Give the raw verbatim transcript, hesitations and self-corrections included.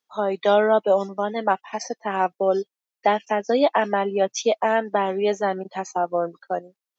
پایدار را به عنوان مبحث تحول در فضای عملیاتی امن بر روی زمین تصور می‌کنیم.